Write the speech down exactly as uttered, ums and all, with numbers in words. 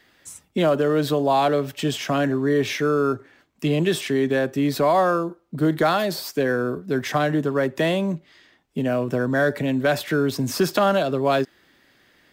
you know, there was a lot of just trying to reassure the industry that these are good guys. They're they're trying to do the right thing. You know, their American investors insist on it. Otherwise,